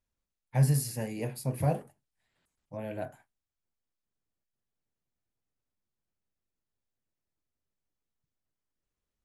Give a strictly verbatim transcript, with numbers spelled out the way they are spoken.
حاسس هيحصل فرق ولا لا؟